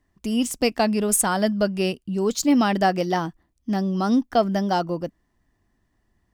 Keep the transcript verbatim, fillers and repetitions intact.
ತೀರ್ಸ್ಬೇಕಾಗಿರೋ ಸಾಲದ್ ಬಗ್ಗೆ ಯೋಚ್ನೆ ಮಾಡ್ದಾಗೆಲ್ಲ ನಂಗ್ ಮಂಕ್ ಕವ್ದಂಗ್ ಆಗೋಗತ್ತೆ.